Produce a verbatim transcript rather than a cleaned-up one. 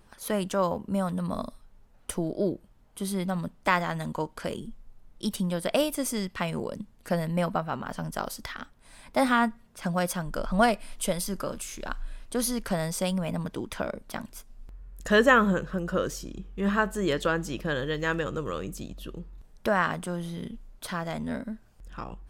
所以就没有那么突兀，就是那么大家能够可以一听就知道，诶，这是潘裕文，可能没有办法马上知道是他，但他很会唱歌，很会诠释歌曲啊，就是可能声音没那么独特这样子。可是这样很很可惜，因为他自己的专辑可能人家没有那么容易记住。对啊，就是差在那儿。好，